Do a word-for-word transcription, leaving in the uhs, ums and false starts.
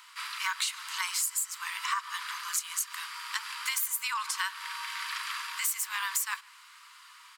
The actual place, this is where it happened all those years ago. And this is the altar. This is where I'm certain